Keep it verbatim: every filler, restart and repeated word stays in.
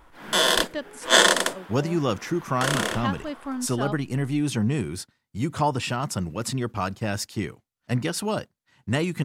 Whether you love true crime or comedy, celebrity interviews or news, you call the shots on what's in your podcast queue. And guess what? Now you can